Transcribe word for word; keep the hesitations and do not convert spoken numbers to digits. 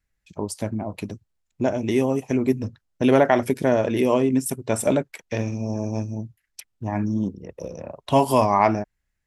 او استغنى او كده. لا الاي اي حلو جدا. خلي بالك على فكره الاي اي لسه كنت اسالك آه يعني آه طغى على